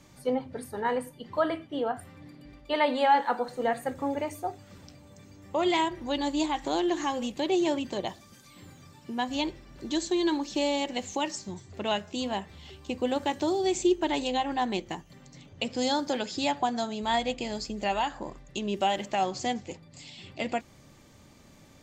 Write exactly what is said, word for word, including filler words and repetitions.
acciones personales y colectivas que la llevan a postularse al Congreso? Hola, buenos días a todos los auditores y auditoras. Más bien, yo soy una mujer de esfuerzo, proactiva, que coloca todo de sí para llegar a una meta. Estudié odontología cuando mi madre quedó sin trabajo y mi padre estaba ausente. El